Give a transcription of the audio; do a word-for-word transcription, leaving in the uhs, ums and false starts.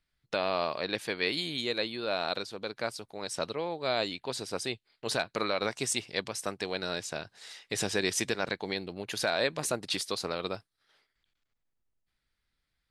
ta- el F B I y él ayuda a resolver casos con esa droga y cosas así. O sea, pero la verdad que sí, es bastante buena esa, esa serie, sí te la recomiendo mucho. O sea, es bastante chistosa, la verdad.